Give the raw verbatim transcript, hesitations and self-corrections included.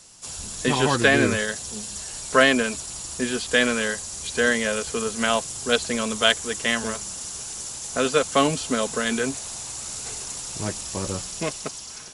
He's just standing there. Brandon, he's just standing there staring at us with his mouth resting on the back of the camera. How does that foam smell, Brandon? Like butter.